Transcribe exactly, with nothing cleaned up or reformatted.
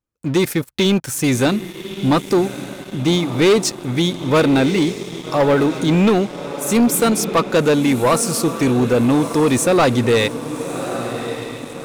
The fifteenth season ಮತ್ತು the wage V ವರ್ನಲ್ಲಿ ಅವಳು ಇನ್ನೂ ಸಿಂಪ್ಸನ್ಸ್ ಪಕ್ಕದಲ್ಲಿ ವಾಸಿಸುತ್ತಿರುವುದನ್ನು ತೋರಿಸಲಾಗಿದೆ.